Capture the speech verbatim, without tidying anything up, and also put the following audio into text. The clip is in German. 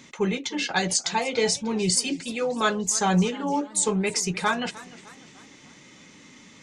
Politisch als Teil des Municipio Manzanillo zum mexikanischen